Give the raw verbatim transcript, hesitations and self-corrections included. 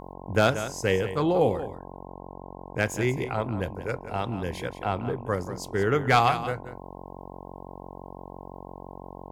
Thus saith the Lord. That's the omnipotent, omniscient, omnipresent Spirit of God